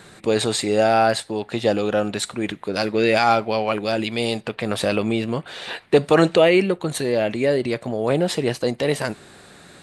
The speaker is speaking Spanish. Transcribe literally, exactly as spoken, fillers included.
Tipo de sociedad, supongo que ya lograron descubrir con algo de agua o algo de alimento que no sea lo mismo. De pronto ahí lo consideraría, diría como, bueno, sería hasta interesante.